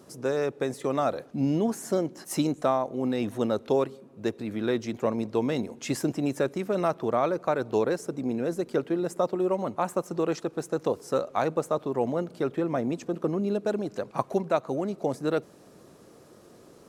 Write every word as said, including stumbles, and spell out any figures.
de pensionare. Nu sunt ținta unei vânători de privilegii într-un anumit domeniu, ci sunt inițiative naturale care doresc să diminueze cheltuielile statului român. Asta se dorește peste tot, să aibă statul român cheltuieli mai mici pentru că nu ni le permitem. Acum, dacă unii consideră